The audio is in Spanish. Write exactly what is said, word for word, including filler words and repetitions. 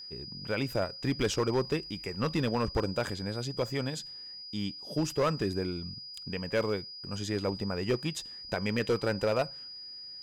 eh, realiza triple sobrebote y que no tiene buenos porcentajes en esas situaciones, y justo antes del, de meter, no sé si es la última de Jokic, también mete otra entrada